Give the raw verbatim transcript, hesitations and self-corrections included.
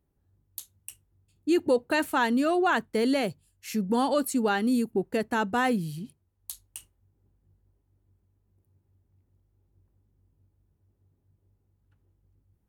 Ipò kẹfà ni ó wà tẹ́lẹ̀ ṣùgbọ́n ó ti wà ní ipò kẹta báyìí.